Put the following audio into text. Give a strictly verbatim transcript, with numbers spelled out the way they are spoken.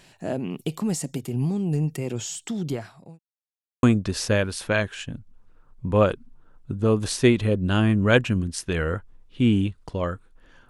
Um, e come sapete il mondo intero studia dissatisfaction. But though the state had nine regiments there, he, Clark,